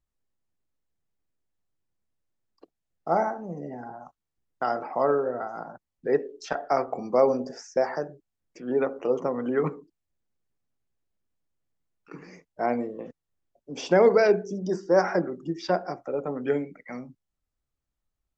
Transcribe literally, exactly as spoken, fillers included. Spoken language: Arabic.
اه يعني على الحوار، آه، لقيت شقة كومباوند في الساحل كبيرة بتلاتة مليون. يعني مش ناوي بقى تيجي الساحل وتجيب شقة بتلاتة مليون انت كمان؟